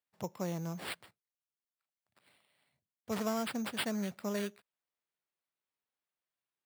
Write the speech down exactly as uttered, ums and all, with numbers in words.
spokojenost. Pozvala jsem si sem několik